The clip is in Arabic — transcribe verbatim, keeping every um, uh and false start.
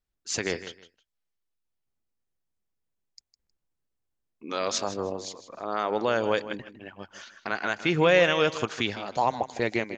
سجاير. لا يا صاحبي بهزر، انا والله هواية من من هواية. انا انا في هوايه ناوي ادخل فيها اتعمق فيها جامد